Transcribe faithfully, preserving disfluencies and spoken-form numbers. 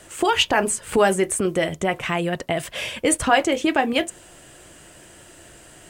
Vorstandsvorsitzende der K J F, ist heute hier bei mir.